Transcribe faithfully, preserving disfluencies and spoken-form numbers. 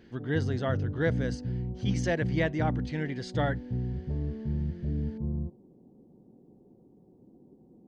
For Grizzlies, Arthur Griffiths, he said if he had the opportunity to start